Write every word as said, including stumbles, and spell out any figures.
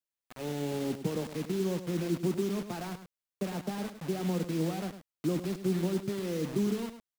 o por objetivos en el futuro para tratar de amortiguar lo que es un golpe duro